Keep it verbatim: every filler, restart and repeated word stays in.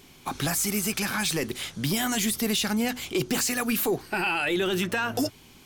à placer les éclairages L E D, bien ajuster les charnières et percer là où il faut. Ah, et le résultat ? Oh,